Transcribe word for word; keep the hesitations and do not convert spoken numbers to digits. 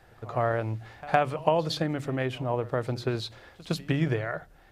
the car and have all the same information, all their preferences, just be there.